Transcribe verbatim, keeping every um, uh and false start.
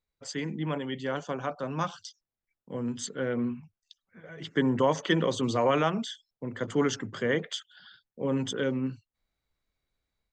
Jahrzehnten, die man im Idealfall hat, dann macht. Und ähm, ich bin ein Dorfkind aus dem Sauerland und katholisch geprägt. Und ähm,